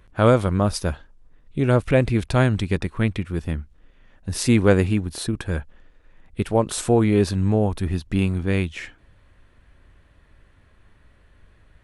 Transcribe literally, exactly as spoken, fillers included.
However, master, you'll have plenty of time to get acquainted with him, and see whether he would suit her. It wants four years and more to his being of age.